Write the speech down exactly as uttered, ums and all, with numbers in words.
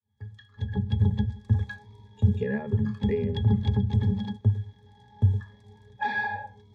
Get out of the damn